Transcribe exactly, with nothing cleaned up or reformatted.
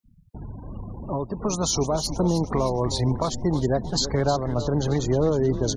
El tipus de subhasta no inclou els imposts indirectes que graven la transmissió de dites